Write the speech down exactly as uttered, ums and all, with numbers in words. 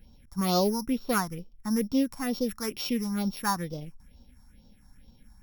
Tomorrow will be Friday, and the Duke has his great shooting on Saturday.